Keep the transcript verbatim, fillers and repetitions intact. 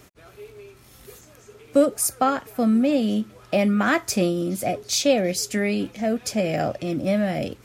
Book spot for me and my teens at Cherry Street Hotel in M eight.